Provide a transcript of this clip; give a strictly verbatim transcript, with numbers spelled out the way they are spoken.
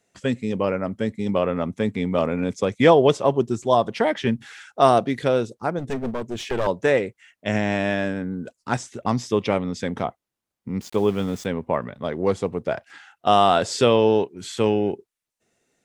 thinking about it, I'm thinking about it, I'm thinking about it. And it's like, yo, what's up with this law of attraction? Uh, because I've been thinking about this shit all day, and I st- I'm still driving the same car. I'm still living in the same apartment. Like, what's up with that? Uh, so, so